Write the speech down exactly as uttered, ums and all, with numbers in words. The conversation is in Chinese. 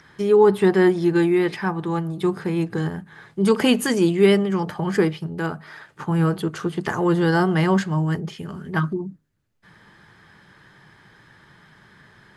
我觉得一个月差不多，你就可以跟你就可以自己约那种同水平的朋友就出去打，我觉得没有什么问题了。然后